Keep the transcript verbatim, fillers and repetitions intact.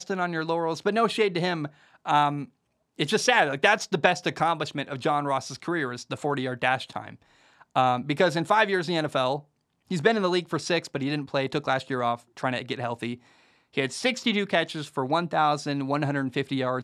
on your laurels, but no shade to him. Um, it's just sad. Like, that's the best accomplishment of John Ross's career, is the forty-yard dash time. Um, because in five years in the N F L, he's been in the league for six, but he didn't play. Took last year off trying to get healthy. He had sixty-two catches for one thousand one hundred fifty yards